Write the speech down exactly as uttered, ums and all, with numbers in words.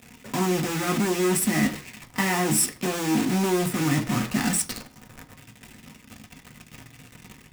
on the rubber use head as a name for my podcast.